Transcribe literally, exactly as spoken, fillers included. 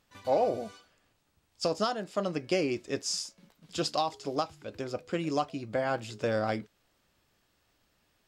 Oh! So it's not in front of the gate, it's just off to the left of it. There's a pretty lucky badge there. I